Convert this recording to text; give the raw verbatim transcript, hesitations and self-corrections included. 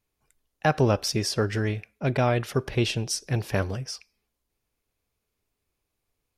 Epilepsy Surgery: A Guide for Patients and Families.